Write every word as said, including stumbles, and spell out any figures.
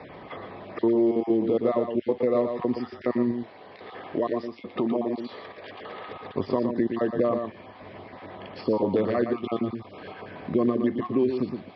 to get out water out from system once two months or something like that. So the hydrogen gonna be produced